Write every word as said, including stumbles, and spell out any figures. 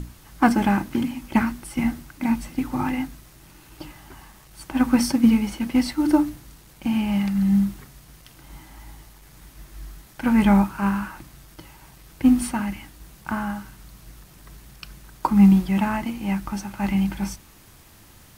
adorabili, grazie, grazie di cuore. Spero questo video vi sia piaciuto e proverò a pensare a come migliorare e a cosa fare nei prossimi